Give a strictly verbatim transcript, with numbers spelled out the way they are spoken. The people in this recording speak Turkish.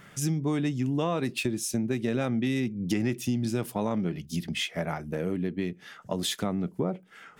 bizim böyle yıllar içerisinde gelen bir genetiğimize falan böyle girmiş herhalde. Öyle bir alışkanlık var.